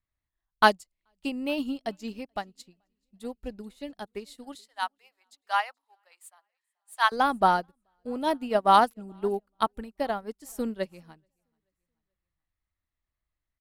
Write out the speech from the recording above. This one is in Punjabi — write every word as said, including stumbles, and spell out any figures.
ਅੱਜ ਕਿੰਨੇ ਹੀ ਅਜਿਹੇ ਪੰਛੀ ਜੋ ਪ੍ਰਦੂਸ਼ਣ ਅਤੇ ਸ਼ੋਰ ਸ਼ਰਾਬੇ ਵਿੱਚ ਗਾਇਬ ਹੋ ਗਏ ਸਨ, ਸਾਲਾਂ ਬਾਅਦ ਉਨ੍ਹਾਂ ਦੀ ਆਵਾਜ਼ ਨੂੰ ਲੋਕ ਆਪਣੇ ਘਰਾਂ ਵਿੱਚ ਸੁਣ ਰਹੇ ਹਨ।